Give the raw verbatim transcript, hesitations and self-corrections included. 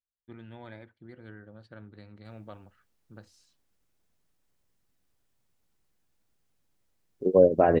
دول إن هو لعيب كبير غير مثلا بلينجهام وبالمر بس. وبعد